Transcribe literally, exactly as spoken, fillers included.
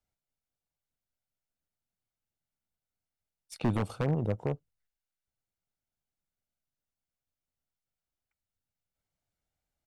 Schizophrénie, d'accord.